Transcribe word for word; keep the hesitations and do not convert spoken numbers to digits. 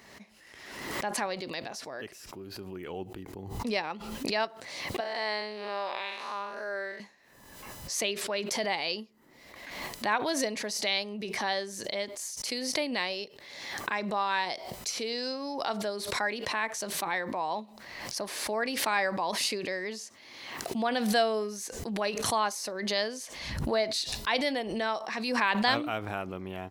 That's how I do my best work. Exclusively old people. Yeah. Yep. But then our Safeway today. That was interesting because it's Tuesday night. I bought two of those party packs of Fireball, so forty Fireball shooters, one of those White Claw Surges, which I didn't know. Have you had them? I've, I've had them, yeah.